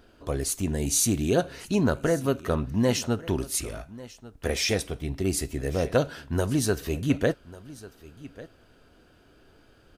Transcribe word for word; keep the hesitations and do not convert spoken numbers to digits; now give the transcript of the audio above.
Палестина и Сирия и напредват към днешна Турция. През шестстотин тридесет и девета навлизат в Египет